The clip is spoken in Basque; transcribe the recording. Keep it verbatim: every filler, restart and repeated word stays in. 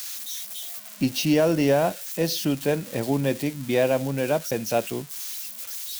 Itxialdia ez zuten egunetik biharamunera pentsatu.